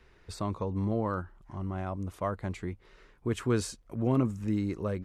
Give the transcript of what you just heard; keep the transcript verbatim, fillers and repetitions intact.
a song called More on my album, The Far Country, which was one of the like